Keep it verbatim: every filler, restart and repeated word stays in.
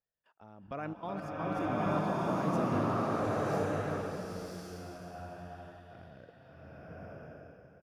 Um, but I'm honest honestly not surprised at that because, uh